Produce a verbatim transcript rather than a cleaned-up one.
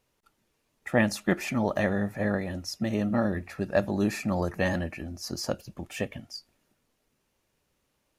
Transcriptional error variants may emerge with evolutional advantage in susceptible chickens.